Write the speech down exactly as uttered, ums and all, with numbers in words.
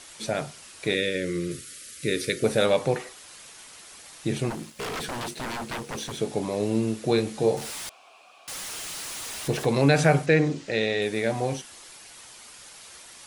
esa que, que se cuece al vapor. Y es un, es un instrumento, pues eso, como un cuenco, pues como una sartén, eh, digamos,